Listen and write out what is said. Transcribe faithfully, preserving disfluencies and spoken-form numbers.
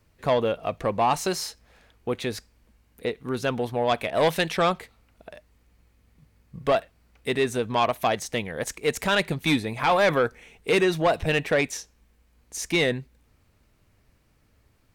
called a, a proboscis, which is, it resembles more like an elephant trunk, but it is a modified stinger. It's it's kind of confusing. However, it is what penetrates skin